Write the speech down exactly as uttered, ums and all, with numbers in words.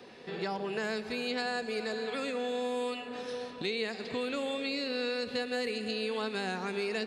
يرنا فيها من العيون ليأكلوا من ثمره وما عملت